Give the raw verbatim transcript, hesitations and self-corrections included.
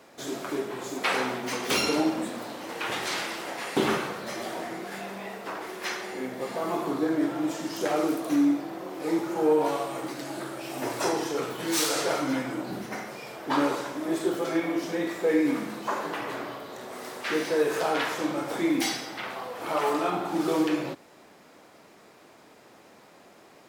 בפעם הקודמת מישהו שאל אותי איפה המקור שהתחיל לקח ממנו. זאת אומרת, יש לפנינו שני קטעים. קטע אחד שמתחיל, העולם כולו